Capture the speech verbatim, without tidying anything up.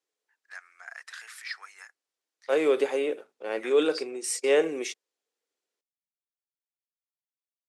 لما تخف شويه. ايوه دي حقيقة، يعني بيقول لك ان السيان مش